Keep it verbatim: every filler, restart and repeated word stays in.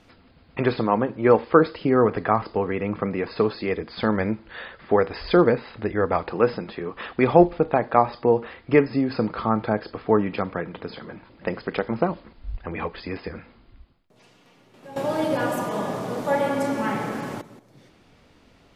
In just a moment, you'll first hear with a gospel reading from the associated sermon for the service that you're about to listen to. We hope that that gospel gives you some context before you jump right into the sermon. Thanks for checking us out, and we hope to see you soon. The Holy Gospel according to Mark.